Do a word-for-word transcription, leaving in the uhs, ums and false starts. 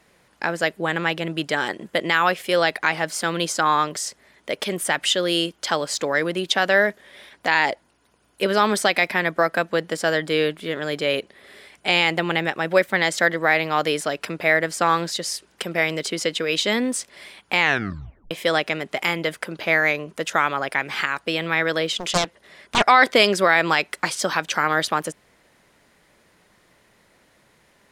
I was like, when am I going to be done? But now I feel like I have so many songs that conceptually tell a story with each other that it was almost like I kind of broke up with this other dude, didn't really date. And then when I met my boyfriend, I started writing all these like comparative songs, just comparing the two situations. And I feel like I'm at the end of comparing the trauma, like I'm happy in my relationship. There are things where I'm like, I still have trauma responses.